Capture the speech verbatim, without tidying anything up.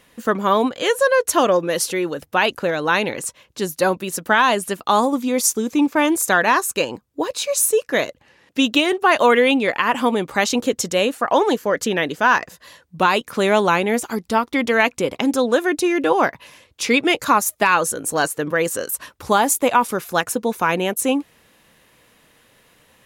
from home isn't a total mystery with Byte Clear aligners. Just don't be surprised if all of your sleuthing friends start asking, what's your secret? Begin by ordering your at-home impression kit today for only fourteen ninety-five. Byte Clear aligners are doctor-directed and delivered to your door. Treatment costs thousands less than braces. Plus, they offer flexible financing,